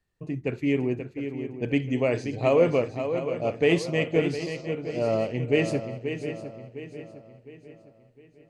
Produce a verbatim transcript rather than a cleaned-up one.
interfere with the big devices. However, uh, pacemakers, uh, invasive